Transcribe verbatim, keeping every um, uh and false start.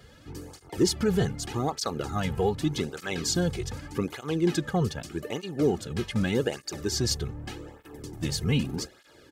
This prevents parts under high voltage in the main circuit from coming into contact with any water which may have entered the system. This means